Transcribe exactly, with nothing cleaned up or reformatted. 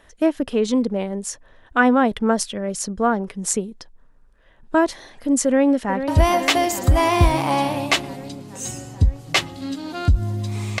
If occasion demands, I might muster a sublime conceit. But, considering the fact that first glance,